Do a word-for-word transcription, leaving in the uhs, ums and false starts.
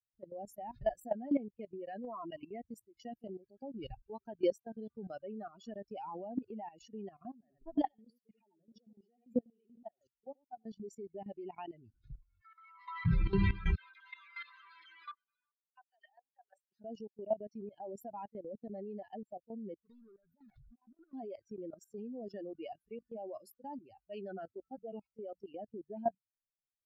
في الواسع رأس مال كبيرا وعمليات استكشاف متطورة، وقد يستغرق ما بين عشرة أعوام إلى عشرين عاما قبل أن يصبح المنجم جاهزا للإنتاج وفق مجلس الذهب العالمي. حتى الآن تم استخراج قرابة مئة وسبعة وثمانين ألف طن متري من الذهب، معظمها يأتي من الصين وجنوب أفريقيا وأستراليا، بينما تقدر احتياطيات الذهب